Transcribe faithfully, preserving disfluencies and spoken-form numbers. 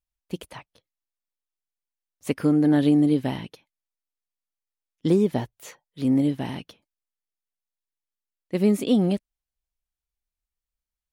Tick-tack. Sekunderna rinner iväg. Livet rinner iväg. Det finns inget